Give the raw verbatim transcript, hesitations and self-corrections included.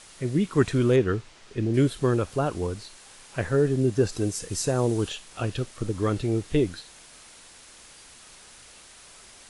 A week or two later, in the New Smyrna flatwoods, I heard in the distance a sound which I took for the grunting of pigs.